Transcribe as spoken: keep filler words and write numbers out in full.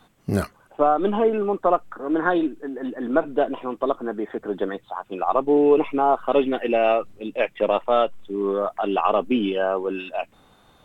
نعم. فمن هاي المنطلق من هاي المبدأ نحن انطلقنا بفكرة جمعية الصحفيين العرب، ونحن خرجنا إلى الاعترافات العربية